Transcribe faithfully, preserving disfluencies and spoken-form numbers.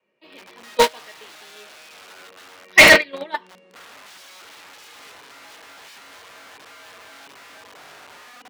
ไม่เห็นทำตัวปกติดีใครจะไปรู้ล่ะ